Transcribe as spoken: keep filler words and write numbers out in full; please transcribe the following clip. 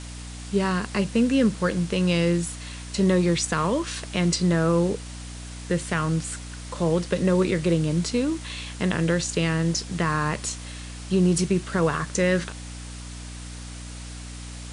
Yeah, I think the important thing is to know yourself and to know, this sounds cold, but know what you're getting into and understand that you need to be proactive